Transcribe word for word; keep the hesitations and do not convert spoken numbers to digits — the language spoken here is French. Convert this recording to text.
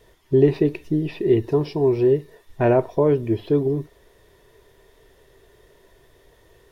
L'effectif est inchangé à l'approche du second tour.